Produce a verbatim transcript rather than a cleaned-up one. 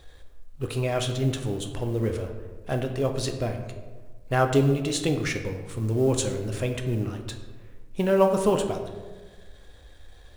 looking out at intervals upon the river and at the opposite bank, now dimly distinguishable from the water in the faint moonlight. He no longer thought about them.